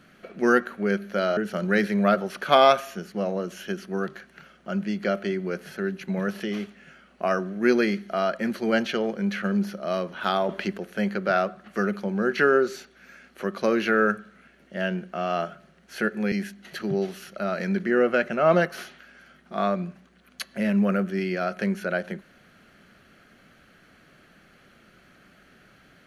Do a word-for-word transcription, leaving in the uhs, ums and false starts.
work with uh, on raising rivals costs, as well as his work on vGuppy with Serge Morsi, are really uh, influential in terms of how people think about vertical mergers, foreclosure, and uh, certainly tools uh, in the Bureau of Economics. Um, and one of the uh, things that I think